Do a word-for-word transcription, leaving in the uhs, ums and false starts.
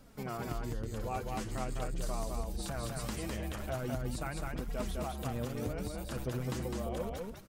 on your Logic project file with sounds in it. Uh, you can sign up for the Dubspot mailing list at the link below.